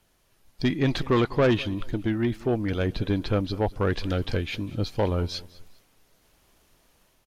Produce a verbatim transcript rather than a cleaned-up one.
The integral equation can be reformulated in terms of operator notation as follows.